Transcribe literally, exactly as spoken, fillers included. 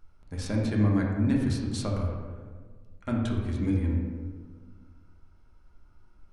They sent him a magnificent supper and took his million.